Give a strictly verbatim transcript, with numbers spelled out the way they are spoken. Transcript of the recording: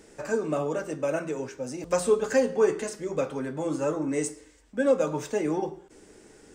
و مهارت بلند آشپزی و سابقه بوی کسب او به طالبان ضرور نیست. بنا به گفته او